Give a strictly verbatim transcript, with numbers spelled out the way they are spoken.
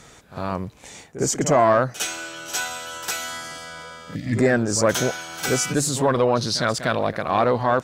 Um, this guitar, again, is like, this, this is one of the ones that sounds kind of like an auto harp.